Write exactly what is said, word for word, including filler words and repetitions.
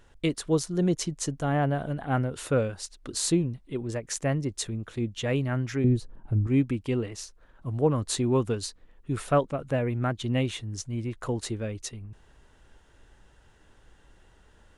It was limited to Diana and Anne at first, but soon it was extended to include Jane Andrews and Ruby Gillis and one or two others who felt that their imaginations needed cultivating.